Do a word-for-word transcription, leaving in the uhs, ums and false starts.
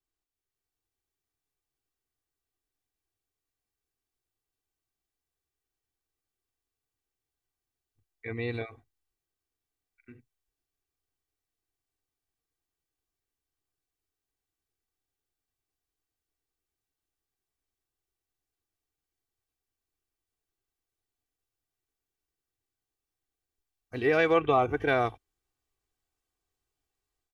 جميلة. ال إيه آي برضو على فكرة.